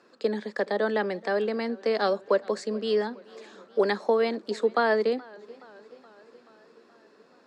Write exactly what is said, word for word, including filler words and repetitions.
quienes rescataron lamentablemente a dos cuerpos sin vida, una joven y su padre,